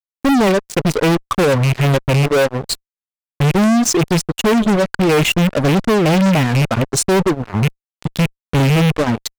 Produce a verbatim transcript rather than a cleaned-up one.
and relics of his old corn hang upon the walls. In these it is the chosen recreation of a little lame man by the silver one to keep gleaming bright.